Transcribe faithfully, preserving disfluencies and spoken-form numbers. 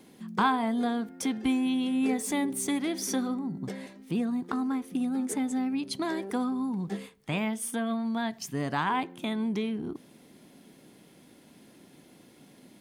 I love to be a sensitive soul, feeling all my feelings as I reach my goal. There's so much that I can do.